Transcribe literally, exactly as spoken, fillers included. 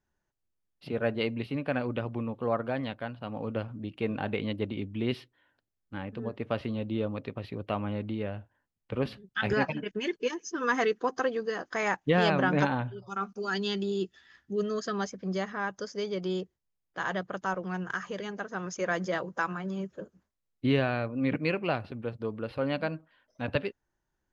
Si Raja Iblis ini karena udah bunuh keluarganya kan, sama udah bikin adiknya jadi iblis. Nah, itu Hmm. motivasinya dia, motivasi utamanya dia. Terus Hmm. Agak akhirnya kan, mirip-mirip ya sama Harry Potter juga kayak dia ya, berangkat dari ya, orang tuanya dibunuh sama si penjahat terus dia jadi tak ada pertarungan akhirnya ntar sama si raja utamanya itu. iya mirip-mirip lah sebelas dua belas. Soalnya kan, nah tapi